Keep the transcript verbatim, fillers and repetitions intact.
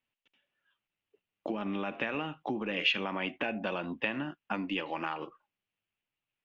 Quan la tela cobreix la meitat de l'antena en diagonal.